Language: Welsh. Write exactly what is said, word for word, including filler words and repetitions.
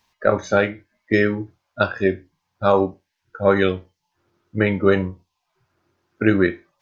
Gawsai, giw, achub, pawb, coil, maengwyn, friwydd